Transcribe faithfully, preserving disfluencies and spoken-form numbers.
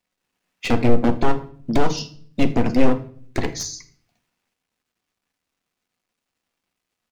ya que empató dos y perdió tres.